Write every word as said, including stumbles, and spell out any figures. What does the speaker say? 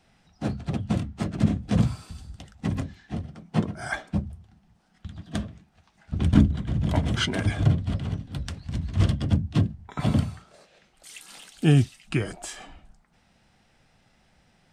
Komm, schnell. Ich geht.